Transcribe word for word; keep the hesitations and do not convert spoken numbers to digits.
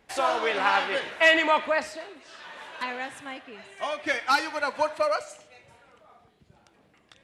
So we'll have it. Any more questions? I rest my case. Okay, are you going to vote for us?